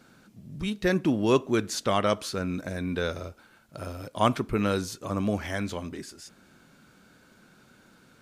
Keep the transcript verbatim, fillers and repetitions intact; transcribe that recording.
We tend to work with startups and, and uh, uh, entrepreneurs on a more hands-on basis.